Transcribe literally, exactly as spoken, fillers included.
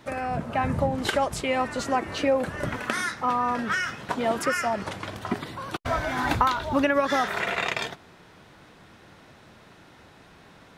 Uh, game calling the shots here, just like chill. Um, yeah, let's get started. Uh, we're gonna rock off.